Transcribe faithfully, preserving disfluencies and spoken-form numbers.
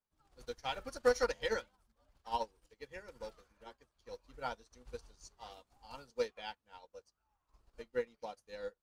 Because they're trying to put some pressure on Heron. Oh, they get Heron Lopez. Do not get the kill. Keep an eye on this Doomfist is uh, on his way back now, but big Brady blocks there.